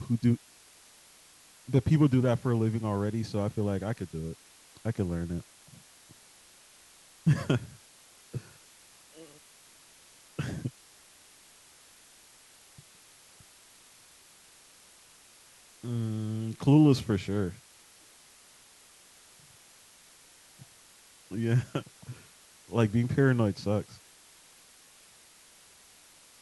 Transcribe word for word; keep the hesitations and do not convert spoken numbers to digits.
who do the people do that for a living already, so I feel like I could do it. I could learn it. mm, Clueless for sure. Yeah. Like being paranoid sucks.